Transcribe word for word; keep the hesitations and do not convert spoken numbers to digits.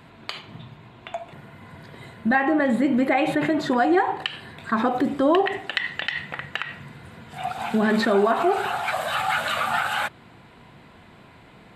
بعد ما الزيت بتاعي سخن شويه هحط الثوم وهنشوحه.